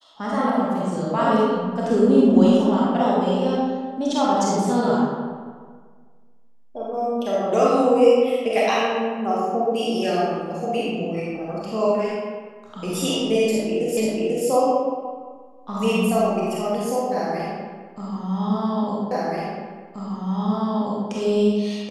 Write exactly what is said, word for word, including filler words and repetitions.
Hóa ra là còn phải rửa qua với các thứ như muối xong là bắt đầu mới ờ, mới cho vào trần sơ à? Dạ vâng, kiểu nó đỡ hôi ấy. Với cả ăn nó không bị ờ, nó không bị mùi mà nó thơm ấy. Ờ. Thế chị nên chuẩn bị nước chuẩn bị nước sốt. Ờ. Rim xong rồi mình cho nước sốt vào ấy. Ờ. Vào ấy. Ờ, ok.